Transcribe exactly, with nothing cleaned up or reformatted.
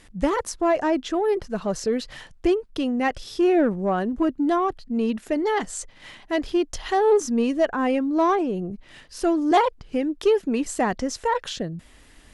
That's why I joined the Hussars, thinking that here one would not need finesse, and he tells me that I am lying, so let him give me satisfaction."